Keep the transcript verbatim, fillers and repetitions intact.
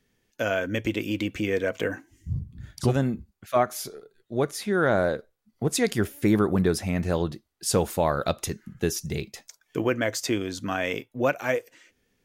uh, M I P I to E D P adapter. So cool. Then, Fox, what's your uh, what's your, like your favorite Windows handheld so far up to this date? The WinMax two is my what I